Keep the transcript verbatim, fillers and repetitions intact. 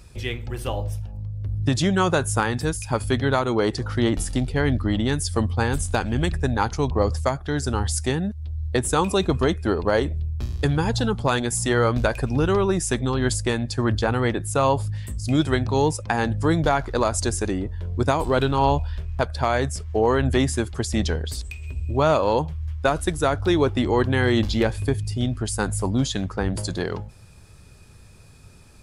results. Did you know that scientists have figured out a way to create skincare ingredients from plants that mimic the natural growth factors in our skin? It sounds like a breakthrough, right? Imagine applying a serum that could literally signal your skin to regenerate itself, smooth wrinkles, and bring back elasticity without retinol, peptides, or invasive procedures. Well, that's exactly what the ordinary G F fifteen percent solution claims to do.